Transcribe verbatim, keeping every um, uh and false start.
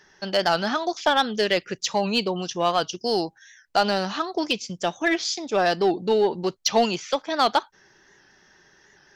근데 나는 한국 사람들의 그 정이 너무 좋아가지고 나는 한국이 진짜 훨씬 좋아요. 너, 너, 뭐 정 있어? 캐나다?